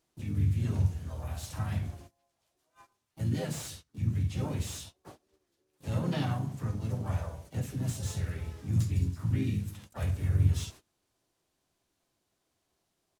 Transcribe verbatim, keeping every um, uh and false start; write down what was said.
be revealed in the last time. In this you rejoice, though now for a little while, if necessary, you have been grieved by various